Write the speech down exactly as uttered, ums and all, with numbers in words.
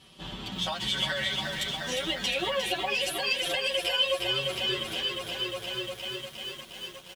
Shots returning. Gloom and doom? Is that what you said a minute ago?